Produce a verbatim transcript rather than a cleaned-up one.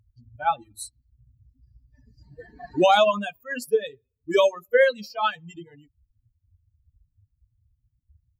values. While on that first day, we all were fairly shy in meeting our new